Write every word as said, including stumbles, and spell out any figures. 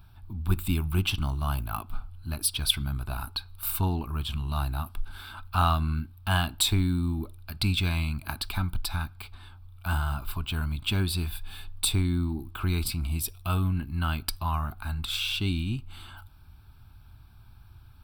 with the original lineup. Let's just remember that full original lineup. Um, uh, to DJing at Camp Attack uh, for Jeremy Joseph, to creating his own night R and She.